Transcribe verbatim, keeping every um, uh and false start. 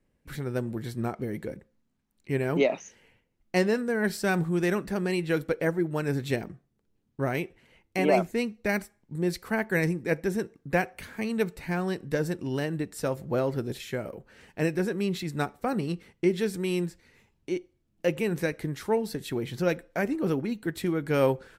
percent of them were just not very good, you know? Yes. And then there are some who they don't tell many jokes, but every one is a gem, right? And yeah. I think that's Miz Cracker, and I think that doesn't, that kind of talent doesn't lend itself well to the show. And it doesn't mean she's not funny. It just means, it again, it's that control situation. So like, I think it was a week or two ago